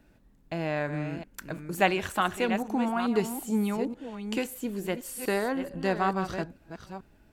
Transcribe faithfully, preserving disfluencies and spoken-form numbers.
Euh, vous allez ressentir beaucoup moins de signaux que si vous êtes seul devant votre